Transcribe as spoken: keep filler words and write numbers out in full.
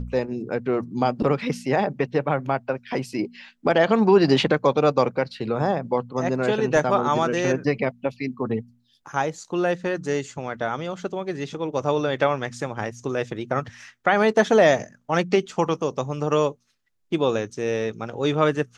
দেন একটু মারধরও খাইছি, হ্যাঁ, বেঁচে মারটার খাইছি, বাট এখন বুঝি যে সেটা কতটা দরকার ছিল। হ্যাঁ, বর্তমান অ্যাকচুয়ালি জেনারেশনের সাথে দেখো আমাদের আমাদের জেনারেশনের যে গ্যাপটা ফিল করি। হাই স্কুল লাইফের যে সময়টা, আমি অবশ্য তোমাকে যে সকল কথা বললাম এটা আমার ম্যাক্সিমাম হাই স্কুল লাইফেরই, কারণ প্রাইমারিতে আসলে অনেকটাই ছোট, তো তখন ধরো কি বলে যে মানে ওইভাবে যে